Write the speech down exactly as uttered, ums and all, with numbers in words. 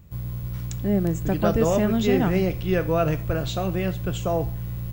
É, mas está acontecendo no geral. Vem aqui agora a recuperação, vem o pessoal